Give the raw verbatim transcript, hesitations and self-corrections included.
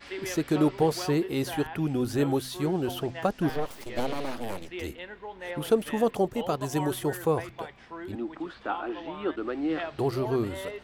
c'est que nos pensées et surtout nos émotions ne sont pas toujours fidèles à la réalité. Nous sommes souvent trompés par des émotions fortes qui nous poussent à agir de manière dangereuse.